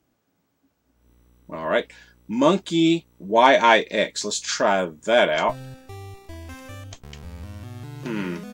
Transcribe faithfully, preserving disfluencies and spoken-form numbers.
All right. Monkey Y I X. Let's try that out. Hmm.